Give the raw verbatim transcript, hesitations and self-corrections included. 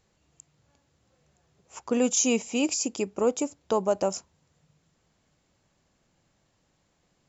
включи фиксики против тоботов